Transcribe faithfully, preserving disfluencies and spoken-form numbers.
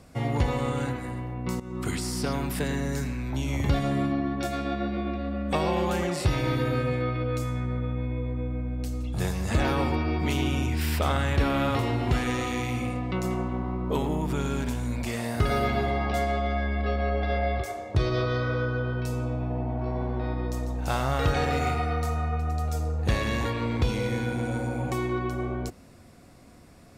One for something new, always you. Then help me find a way over again. I